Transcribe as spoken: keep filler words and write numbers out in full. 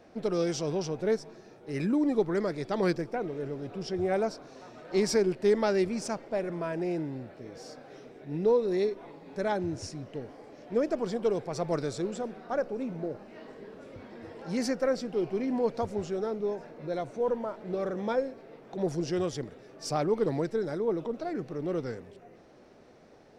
Dentro de esos dos o tres, el único problema que estamos detectando, que es lo que tú señalas, es el tema de visas permanentes, no de tránsito. El noventa por ciento de los pasaportes se usan para turismo y ese tránsito de turismo está funcionando de la forma normal como funcionó siempre, salvo que nos muestren algo de lo contrario, pero no lo tenemos.